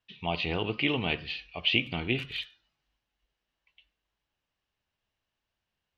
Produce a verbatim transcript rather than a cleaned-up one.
Meitsje heel wat kilometers op syk nei Wyfkes.